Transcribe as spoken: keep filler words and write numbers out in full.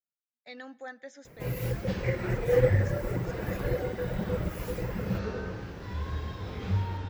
En un puente suspendido entre dos edificios.